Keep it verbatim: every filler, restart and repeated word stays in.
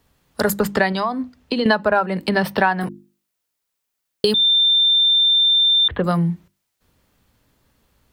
распространен или направлен иностранным